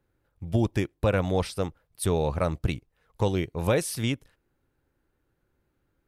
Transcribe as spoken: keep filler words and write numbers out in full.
бути переможцем цього гран-прі, коли весь світ